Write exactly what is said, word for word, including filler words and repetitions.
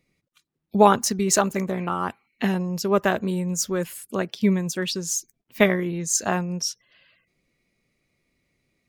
want to be something they're not, and what that means with like humans versus fairies, and